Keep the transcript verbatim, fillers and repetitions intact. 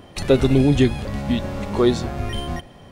Que tá dando um de, de coisa.